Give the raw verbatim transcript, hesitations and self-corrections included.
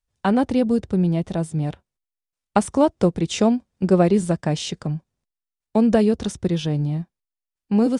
Она требует поменять размер. А склад то при чем, говори с заказчиком. Он дает распоряжение. Мы